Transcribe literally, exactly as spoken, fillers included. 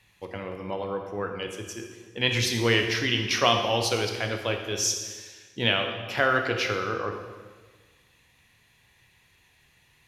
Well, kind of the Mueller report, and it's it's an interesting way of treating Trump also as kind of like this, you know, caricature or